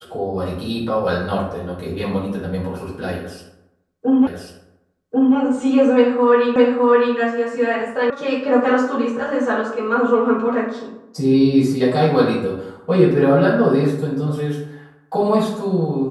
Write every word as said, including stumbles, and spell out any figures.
Cusco, Arequipa o al norte, ¿no? Que es bien bonito también por sus playas. Ujú, ujú, sí, es mejor y mejor ir hacia ciudades tranquilas, que creo que a los turistas es a los que más roban por aquí. Sí, sí, acá igualito. Oye, pero hablando de esto, entonces, ¿cómo es tu,